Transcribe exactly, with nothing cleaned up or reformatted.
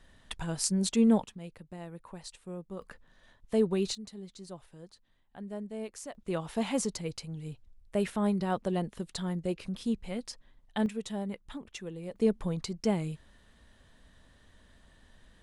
Persons do not make a bare request for a book. They wait until it is offered, and then they accept the offer hesitatingly. They find out the length of time they can keep it, and return it punctually at the appointed day.